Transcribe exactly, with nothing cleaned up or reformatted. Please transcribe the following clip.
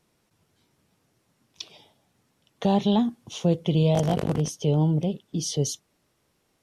Carla fue criada por este hombre y su esposa.